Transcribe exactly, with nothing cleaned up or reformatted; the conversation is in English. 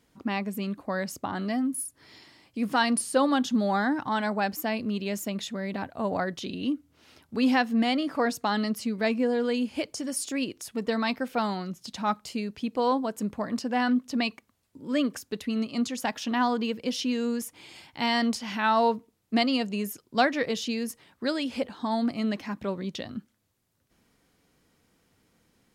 magazine correspondence. You can find so much more on our website, media sanctuary dot org. We have many correspondents who regularly hit to the streets with their microphones to talk to people, what's important to them, to make links between the intersectionality of issues and how many of these larger issues really hit home in the Capital Region.